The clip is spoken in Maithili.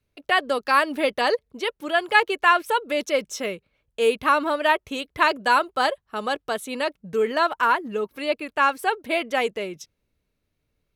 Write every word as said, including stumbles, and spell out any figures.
एकटा दोकान भेटल जे पुरनका किताबसभ बेचैत छै। एहिठाम हमरा ठीक ठाक दाम पर हमर पसिनक दुर्लभ आ लोकप्रिय किताबसभ भेटि जाइत अछि।